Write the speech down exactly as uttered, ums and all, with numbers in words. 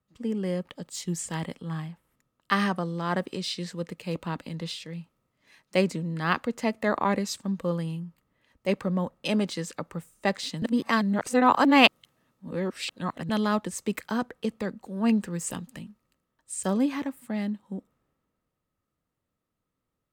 lived a two-sided life. I have a lot of issues with the K-pop industry. They do not protect their artists from bullying. They promote images of perfection. We're not allowed to speak up if they're going through something. Sully had a friend who